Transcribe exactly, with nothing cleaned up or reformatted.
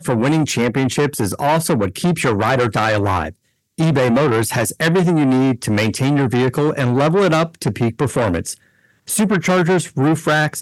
for winning championships is also what keeps your ride or die alive. eBay Motors has everything you need to maintain your vehicle and level it up to peak performance. Superchargers, roof racks,